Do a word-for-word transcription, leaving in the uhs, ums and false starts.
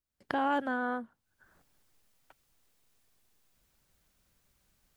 까나.